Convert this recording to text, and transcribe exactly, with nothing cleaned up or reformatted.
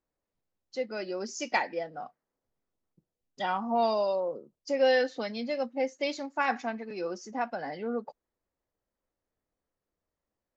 这个游戏改编的。然后这个索尼这个 PlayStation 五上这个游戏，它本来就是